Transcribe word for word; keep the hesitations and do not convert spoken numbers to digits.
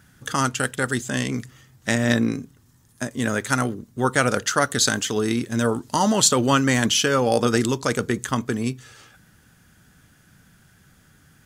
contract everything, and you know, they kind of work out of their truck essentially, and they're almost a one-man show, although they look like a big company.